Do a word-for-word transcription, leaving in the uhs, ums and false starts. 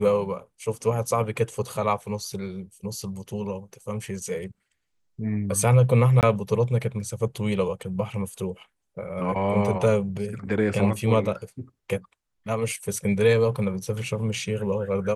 بقى بقى شفت واحد صاحبي كتفه اتخلع في نص ال... في نص البطولة، ما تفهمش ازاي. بس مم. احنا كنا احنا بطولاتنا كانت مسافات طويلة بقى، كانت بحر مفتوح. آه كنت انت اه، ب... اسكندرية كان في سمك بول. مدى. كانت لا مش في اسكندرية بقى، كنا بنسافر شرم الشيخ بقى والغردقة